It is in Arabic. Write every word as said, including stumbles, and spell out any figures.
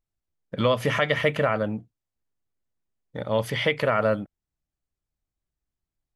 اللي هو في حاجة حكر على، يعني هو في حكر على